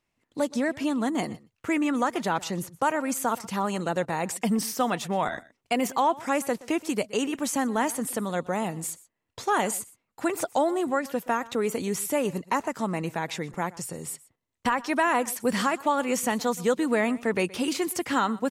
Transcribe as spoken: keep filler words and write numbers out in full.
Like European linen, premium luggage options, buttery soft Italian leather bags, and so much more. And is all priced at fifty to eighty percent less than similar brands. Plus, Quince only works with factories that use safe and ethical manufacturing practices. Pack your bags with high-quality essentials you'll be wearing for vacations to come with